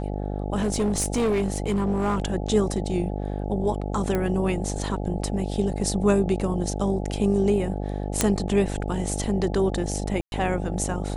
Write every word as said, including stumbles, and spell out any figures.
or has your mysterious inamorata jilted you, or what other annoyance has happened to make you look as woebegone as old King Lear, sent adrift by his tender daughters to take care of himself?